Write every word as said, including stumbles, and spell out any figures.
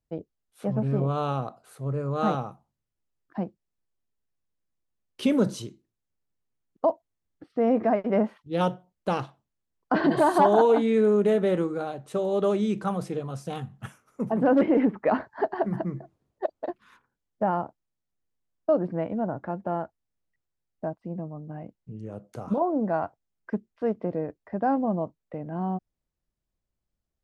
て優それしい。は、それはい。は、はい。キムチ。お、正解です。やった。もうそういうレベルがちょうどいいかもしれません。あ、そうですか。じゃあ、そうですね。今のは簡単。じゃあ次の問題。やった。門がくっついてる果物ってな